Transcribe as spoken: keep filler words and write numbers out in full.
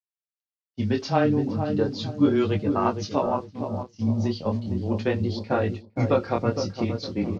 Die Mitteilung und die dazugehörige Ratsverordnung beziehen sich auf die Notwendigkeit, Überkapazität zu reduzieren.